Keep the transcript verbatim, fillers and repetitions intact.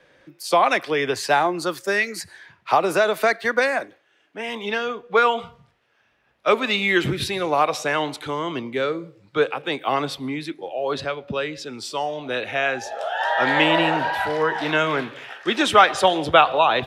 Sonically, the sounds of things, how does that affect your band? Man, you know, well, over the years, we've seen a lot of sounds come and go, but I think honest music will always have a place in a song that has a meaning for it, you know, and we just write songs about life.